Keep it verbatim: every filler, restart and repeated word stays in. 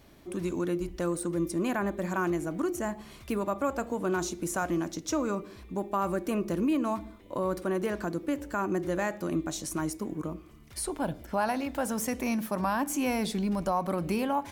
Tudi ureditev subvencionirane prehrane za bruce, ki bo pa prav tako v naši pisarni na Čečovju, bo pa v tem terminu od ponedeljka do petka med deveto in pa šestnajsto uro. Super, hvala lepa za vse te informacije, želimo dobro delo.